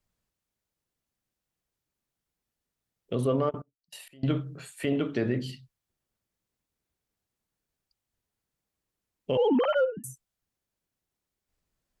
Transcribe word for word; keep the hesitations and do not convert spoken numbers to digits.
O zaman Finduk, Finduk dedik. O